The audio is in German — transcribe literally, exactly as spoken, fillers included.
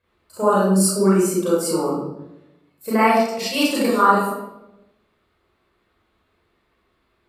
fordernden Skoli-Situation. Vielleicht stehst du gerade